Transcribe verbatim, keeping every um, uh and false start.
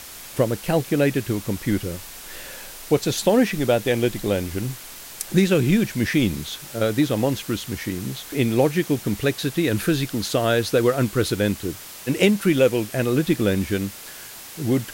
from a calculator to a computer. What's astonishing about the analytical engine, these are huge machines. Uh, these are monstrous machines. In logical complexity and physical size, they were unprecedented. An entry-level analytical engine would